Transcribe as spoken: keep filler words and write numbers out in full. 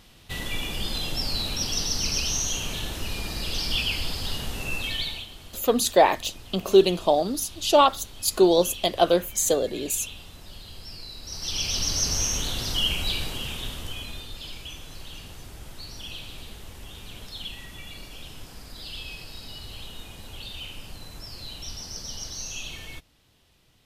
From scratch, including homes, shops, schools, and other facilities.